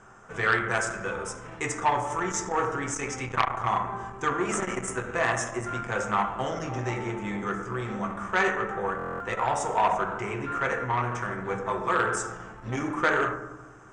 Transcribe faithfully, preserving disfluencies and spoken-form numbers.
The very best of those. It's called free score three sixty dot com. The reason it's the best is because not only do they give you your three in one credit report, they also offer daily credit monitoring with alerts, new credit